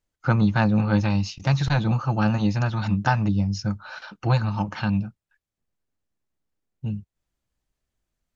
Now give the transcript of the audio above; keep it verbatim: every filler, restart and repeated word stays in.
和米饭融合在一起，但就算融合完了，也是那种很淡的颜色，不会很好看的。嗯。